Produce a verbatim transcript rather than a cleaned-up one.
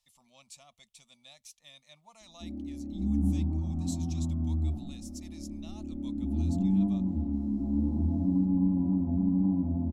from one topic to the next, and, and what I like is you would think, oh, this is just a book of lists. It is not a book of lists. You have a